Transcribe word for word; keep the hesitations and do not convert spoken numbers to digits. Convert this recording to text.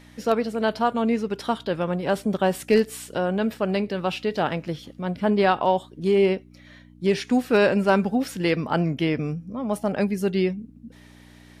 So habe ich das in der Tat noch nie so betrachtet, wenn man die ersten drei Skills äh, nimmt von LinkedIn, was steht da eigentlich? Man kann die ja auch je, je Stufe in seinem Berufsleben angeben. Man muss dann irgendwie so die